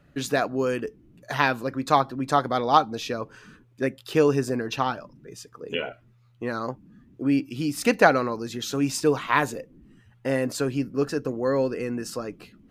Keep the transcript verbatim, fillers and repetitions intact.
that would have, like we talked, we talk about a lot in the show, like kill his inner child, basically. Yeah. You know, we, he skipped out on all those years, so he still has it. And so he looks at the world in this like